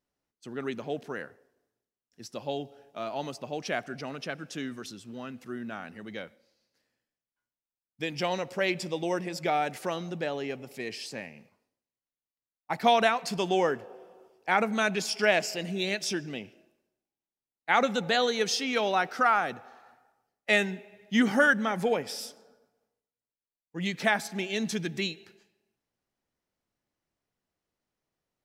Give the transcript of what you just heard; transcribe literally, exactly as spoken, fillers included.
So we're going to read the whole prayer. It's the whole, uh, almost the whole chapter, Jonah chapter two, verses one through nine. Here we go. Then Jonah prayed to the Lord his God from the belly of the fish, saying, I called out to the Lord out of my distress, and he answered me. Out of the belly of Sheol I cried, and you heard my voice. Where you cast me into the deep,